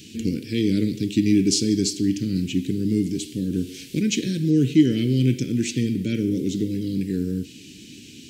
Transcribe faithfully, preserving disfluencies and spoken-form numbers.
put, hey, I don't think you needed to say this three times. You can remove this part. Or why don't you add more here? I wanted to understand better what was going on here. Or